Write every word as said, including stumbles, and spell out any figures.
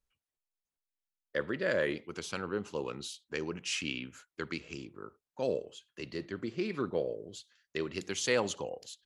every day with a center of influence, they would achieve their behavior goals. They did their behavior goals, they would hit their sales goals.